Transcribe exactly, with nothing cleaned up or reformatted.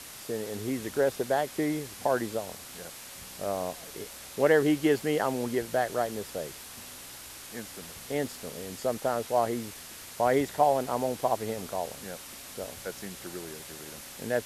and, and he's aggressive back to you, the party's on. Yeah. Uh, whatever he gives me, I'm going to give it back right in his face. Instantly. Instantly. And sometimes while he's, while he's calling, I'm on top of him calling. Yeah. So that seems to really aggravate him. And that's